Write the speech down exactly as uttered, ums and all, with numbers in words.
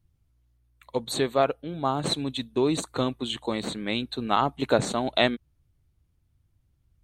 Observar um máximo de dois campos de conhecimento na aplicação é